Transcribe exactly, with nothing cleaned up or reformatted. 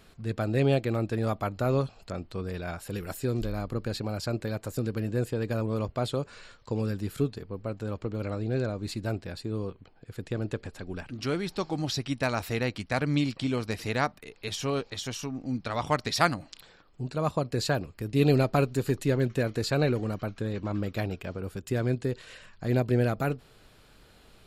de pandemia que no han tenido apartados, tanto de la celebración de la propia Semana Santa y la estación de penitencia de cada uno de los pasos, como del disfrute por parte de los propios granadinos y de los visitantes. Ha sido efectivamente espectacular. Yo he visto cómo se quita la cera, y quitar mil kilos de cera, eso, eso es un, un trabajo artesano. Un trabajo artesano, que tiene una parte efectivamente artesana y luego una parte más mecánica, pero efectivamente hay una primera parte